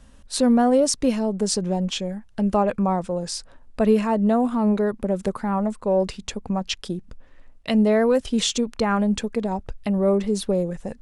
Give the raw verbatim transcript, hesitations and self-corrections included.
Sir Melias beheld this adventure, and thought it marvellous, but he had no hunger, but of the crown of gold he took much keep. And therewith he stooped down and took it up, and rode his way with it.